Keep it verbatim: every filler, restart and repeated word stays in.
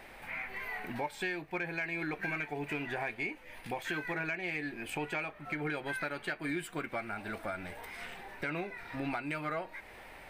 वर्षे उपर है लोक मैंने कहूँ जहाँकि वर्षे उपर है शौचालय किभली अवस्था अच्छे आपको यूज कर पारना लोक मैंने तेणु मु मान्यवर